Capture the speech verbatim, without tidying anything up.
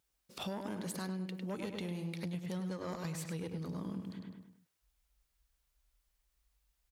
support and understand what you're doing and you're feeling a little isolated and alone.